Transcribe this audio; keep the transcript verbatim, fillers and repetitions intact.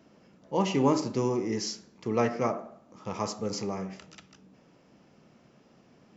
all she wants to do is to light up her husband's life